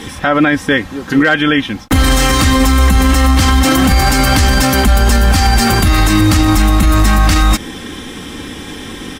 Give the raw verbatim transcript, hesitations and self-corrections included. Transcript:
Have a nice day. Congratulations.